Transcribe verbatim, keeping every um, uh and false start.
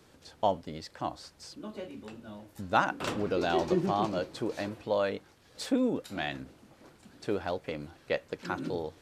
of these costs. Not edible, no. That would allow the farmer to employ two men to help him get the cattle